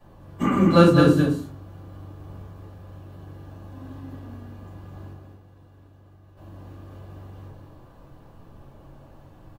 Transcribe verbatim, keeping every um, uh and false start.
plus this. this.